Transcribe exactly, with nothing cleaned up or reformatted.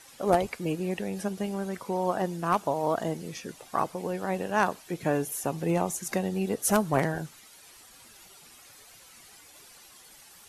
like maybe you're doing something really cool and novel and you should probably write it out because somebody else is going to need it somewhere.